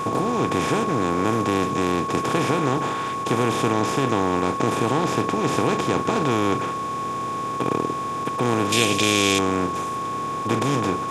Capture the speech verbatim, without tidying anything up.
Oh, des jeunes, même des, des, des très jeunes, hein, qui veulent se lancer dans la conférence et tout, et c'est vrai qu'il n'y a pas de, euh, comment le dire, de, de guide.